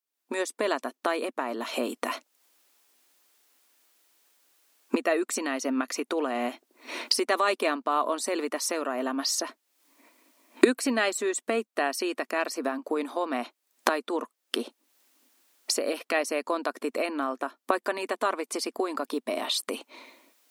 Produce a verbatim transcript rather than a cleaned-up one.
myös pelätä tai epäillä heitä. Mitä yksinäisemmäksi tulee, sitä vaikeampaa on selvitä seuraelämässä. Yksinäisyys peittää siitä kärsivän kuin home tai turkki. Se ehkäisee kontaktit ennalta, vaikka niitä tarvitsisi kuinka kipeästi.